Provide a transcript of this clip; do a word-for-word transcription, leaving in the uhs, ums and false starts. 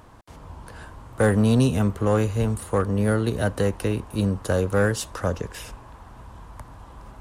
Bernini employed him for nearly a decade in diverse projects.